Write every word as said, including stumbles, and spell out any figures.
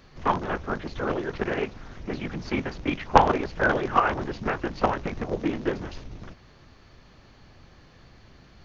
from that purchased earlier today. As you can see, the speech quality is fairly high with this method, so I think that we'll be in business.